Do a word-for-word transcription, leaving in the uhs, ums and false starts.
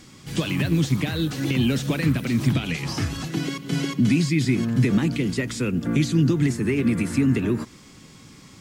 Actualidad musical en los cuarenta principales. This Is It, de Michael Jackson, es un doble C D en edición de lujo.